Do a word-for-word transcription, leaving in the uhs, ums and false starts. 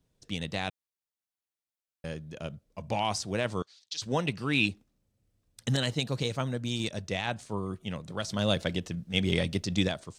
being a dad, a, a, a boss, whatever, just one degree. And then I think, okay, if I'm going to be a dad for, you know, the rest of my life, I get to, maybe I get to do that for